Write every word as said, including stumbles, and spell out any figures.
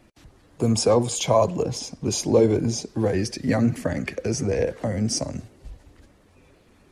Themselves childless, the Slovers raised young Frank as their own son.